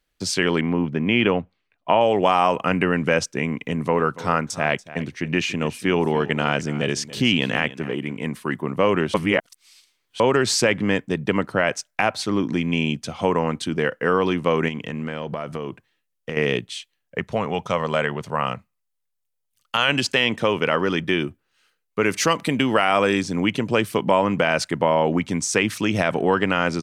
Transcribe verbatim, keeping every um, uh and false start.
necessarily move the needle, all while underinvesting in voter contact and the traditional field organizing that is key in activating infrequent voters. Voters segment that Democrats absolutely need to hold on to their early voting and mail-by-vote edge. A point we'll cover later with Ron. I understand COVID, I really do. But if Trump can do rallies and we can play football and basketball, we can safely have organizers